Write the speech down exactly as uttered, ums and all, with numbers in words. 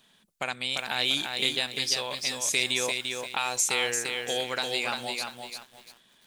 Para mí, Para ahí, mí, ahí ella empezó, ella empezó en serio, en serio a hacer, a hacer obras, digamos, digamos